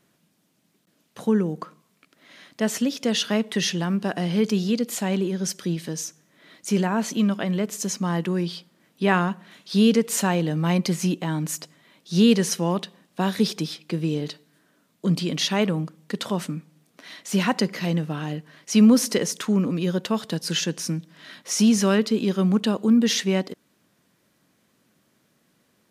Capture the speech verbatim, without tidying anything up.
Prolog. Das Licht der Schreibtischlampe erhellte jede Zeile ihres Briefes. Sie las ihn noch ein letztes Mal durch. Ja, jede Zeile meinte sie ernst. Jedes Wort war richtig gewählt. Und die Entscheidung getroffen. Sie hatte keine Wahl. Sie musste es tun, um ihre Tochter zu schützen. Sie sollte ihre Mutter unbeschwert